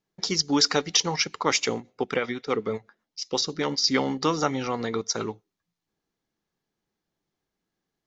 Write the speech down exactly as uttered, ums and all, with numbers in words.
Ręki z błyskawiczną szybkością poprawił torbę, sposobiąc ją do zamierzonego celu.